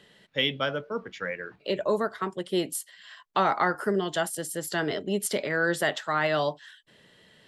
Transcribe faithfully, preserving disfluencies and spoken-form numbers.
paid by the perpetrator. It overcomplicates our, our criminal justice system. It leads to errors at trial.